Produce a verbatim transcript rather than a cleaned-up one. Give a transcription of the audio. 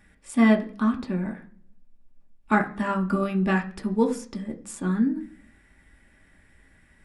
Said Otter, "Art thou going back to Wulstead, son?"